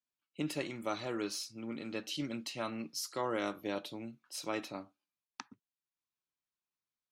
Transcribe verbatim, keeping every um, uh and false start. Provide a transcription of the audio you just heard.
Hinter ihm war Harris nun in der teaminternen Scorerwertung Zweiter.